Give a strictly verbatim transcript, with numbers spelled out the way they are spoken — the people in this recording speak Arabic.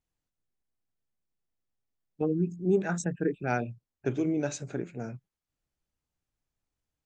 هو مين مين احسن فريق في العالم؟ انت بتقول مين احسن فريق في العالم؟